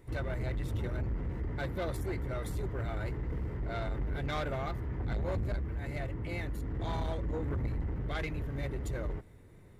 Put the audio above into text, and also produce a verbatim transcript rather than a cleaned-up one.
How about yeah, just chilling. I fell asleep because I was super high. Uh, I nodded off. I woke up and I had ants all over me, biting me from head to toe.